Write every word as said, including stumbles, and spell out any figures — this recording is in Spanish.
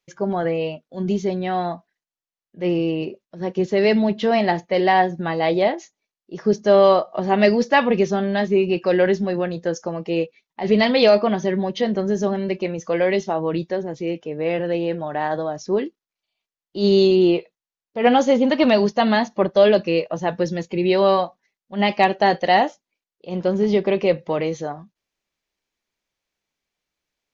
es como de un diseño de, o sea, que se ve mucho en las telas malayas y justo, o sea, me gusta porque son así que colores muy bonitos, como que al final me llegó a conocer mucho, entonces son de que mis colores favoritos, así de que verde, morado, azul. Y, pero no sé, siento que me gusta más por todo lo que, o sea, pues me escribió una carta atrás, entonces yo creo que por eso.